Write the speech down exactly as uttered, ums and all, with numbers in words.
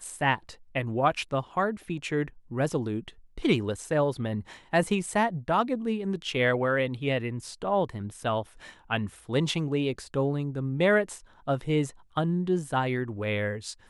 sat and watched the hard-featured, resolute, pitiless salesman as he sat doggedly in the chair wherein he had installed himself, unflinchingly extolling the merits of his undesired wares.